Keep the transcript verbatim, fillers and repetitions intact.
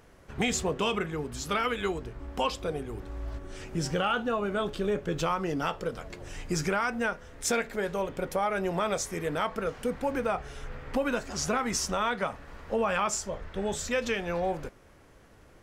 Mi smo dobri ljudi, zdravi ljudi, pošteni ljudi. Izgradnja ove velike lijepe džamije je napredak. Izgradnja crkve dole, pretvaranje u manastir je napredak. To je pobjeda, pobjeda zdravih snaga. Ovaj asfalt, ovo sjeđenje ovde.